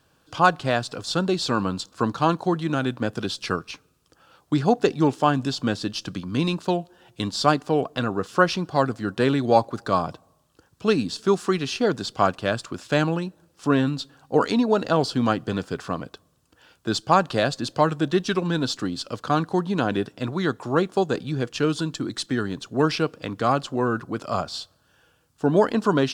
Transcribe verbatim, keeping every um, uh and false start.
podcast of Sunday sermons from Concord United Methodist Church. We hope that you'll find this message to be meaningful, insightful, and a refreshing part of your daily walk with God. Please feel free to share this podcast with family, friends, or anyone else who might benefit from it. This podcast is part of the digital ministries of Concord United, and we are grateful that you have chosen to experience worship and God's Word with us. For more information